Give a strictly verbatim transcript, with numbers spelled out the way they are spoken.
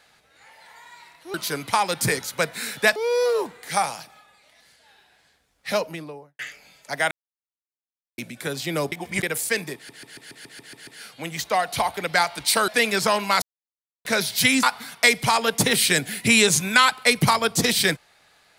and politics, but that, oh God, help me, Lord. I got to, because, you know, you get offended when you start talking about the church. Thing is on my, because Jesus is not a politician. He is not a politician.